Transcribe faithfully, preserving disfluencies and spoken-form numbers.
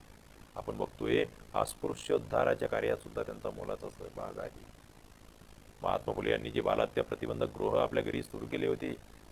आपण बघतोय अस्पृश्योद्धाराच्या कार्यात सुद्धा त्यांचा मोलाचा सहभाग आहे. महात्मा फुले यांनी जे बालात्य प्रतिबंधक गृह आपल्या घरी सुरू केले होते